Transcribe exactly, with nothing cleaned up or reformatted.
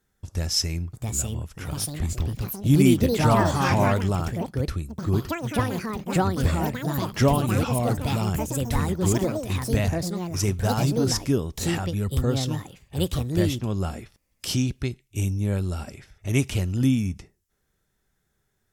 Of that same that same love of trust. You need to draw a hard line between good and bad. Drawing a hard line. Drawing a hard line between good and bad is a valuable skill to have your personal and professional life. Keep it in your life. And it can lead